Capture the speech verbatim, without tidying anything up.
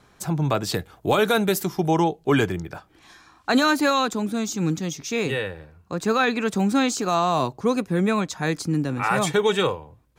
상품 받으실 월간 베스트 후보로 올려드립니다. 안녕하세요. 정선희 씨, 문천식 씨. 예. 어, 제가 알기로 정선희 씨가 그렇게 별명을 잘 짓는다면서요? 아, 최고죠.